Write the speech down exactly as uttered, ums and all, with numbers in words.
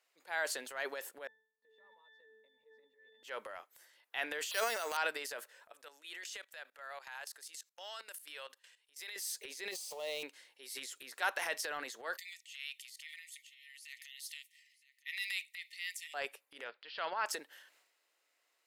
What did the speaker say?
comparisons, right, with, with Deshaun Watson and his injury and Joe Burrow. And they're showing a lot of these of, of the leadership that Burrow has because he's on the field. He's in his he's in his sling. He's he's he's got the headset on. He's working with Jake. He's giving him some cheers, that kind of stuff. And then they, they pan to, like, you know, Deshaun Watson.